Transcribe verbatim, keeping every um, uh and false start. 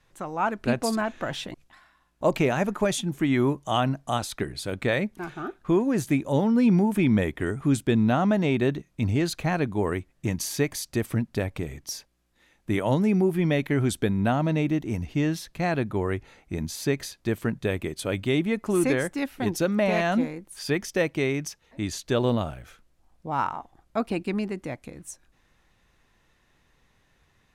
It's a lot of people That's... not brushing. Okay, I have a question for you on Oscars, okay? Uh-huh. Who is the only movie maker who's been nominated in his category in six different decades? The only movie maker who's been nominated in his category in six different decades. So I gave you a clue six there. Six different It's a man, decades. six decades. He's still alive. Wow. Okay, give me the decades.